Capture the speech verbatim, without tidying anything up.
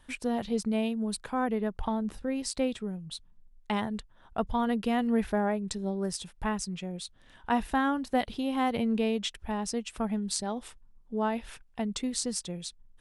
that his name was carded upon three staterooms, and, upon again referring to the list of passengers, I found that he had engaged passage for himself, wife, and two sisters,